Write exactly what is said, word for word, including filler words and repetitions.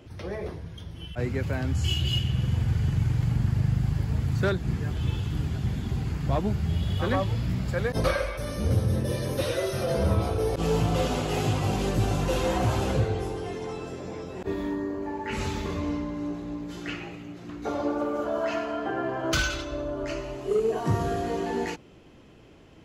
आइए फैंस, चल बाबू चले चले।